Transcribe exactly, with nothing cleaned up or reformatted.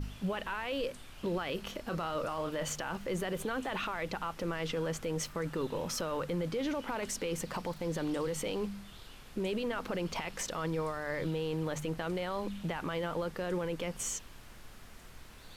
What I like about all of this stuff is that it's not that hard to optimize your listings for Google. So in the digital product space, a couple things I'm noticing. Maybe not putting text on your main listing thumbnail. That might not look good when it gets